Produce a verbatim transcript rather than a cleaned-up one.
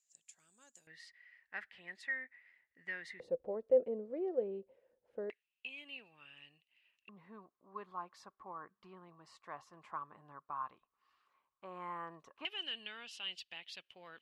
the trauma, those of cancer, those who support them, and really for anyone who would like support dealing with stress and trauma in their body. And given the neuroscience-backed support